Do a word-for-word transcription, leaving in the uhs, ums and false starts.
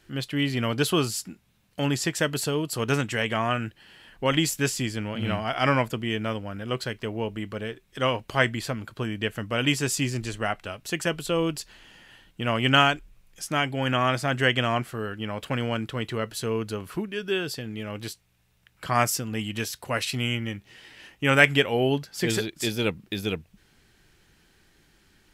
mysteries. You know, this was only six episodes, so it doesn't drag on. Well, at least this season, you mm-hmm. know, I, I don't know if there'll be another one. It looks like there will be, but it, it'll probably be something completely different. But at least this season just wrapped up. Six episodes, you know, you're not, it's not going on. It's not dragging on for, you know, twenty-one, twenty-two episodes of who did this? And, you know, just constantly you're just questioning and, you know, that can get old. Six, is, it, is it a, is it a